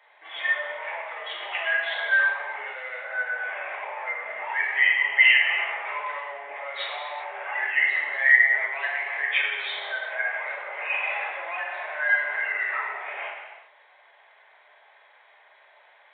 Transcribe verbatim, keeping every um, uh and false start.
Sommige mensen houden nog in die movie logo stuff. They're used to hang lighting fixtures and, and whatever. The lights and